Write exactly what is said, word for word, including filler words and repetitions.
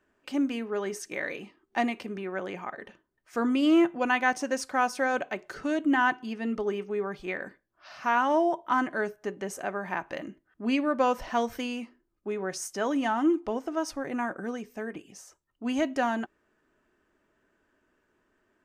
can be really scary and it can be really hard. For me, when I got to this crossroad, I could not even believe we were here. How on earth did this ever happen? We were both healthy. We were still young. Both of us were in our early thirties. We had done